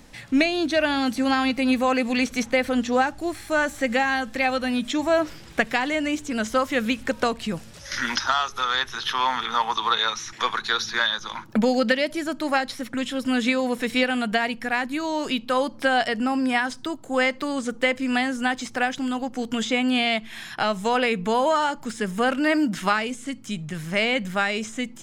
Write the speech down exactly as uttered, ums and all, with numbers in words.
Мениджъра на националните ни волейболисти Стефан Чолаков сега трябва да ни чува. Така ли е наистина? София вика Токио. Да, здравейте, чувам ви много добре аз, въпреки разстоянието. Благодаря ти за това, че се включваш на живо в ефира на Дарик Радио и то от едно място, което за теб и мен значи страшно много по отношение а, волейбола. Ако се върнем двайсет и две двайсет